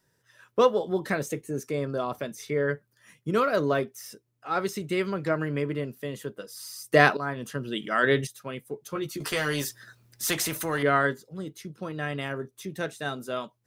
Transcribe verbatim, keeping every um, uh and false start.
But we'll, we'll kind of stick to this game, the offense here. You know what I liked? Obviously, David Montgomery maybe didn't finish with the stat line in terms of the yardage. twenty-four, twenty-two carries, sixty-four yards, only a two point nine average, two touchdowns though.